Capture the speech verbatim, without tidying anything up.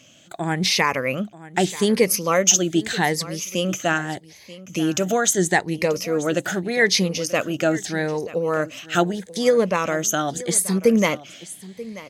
on shattering. I think it's largely because we think that the divorces that we go through or the career changes that we go through or how we feel about ourselves is something that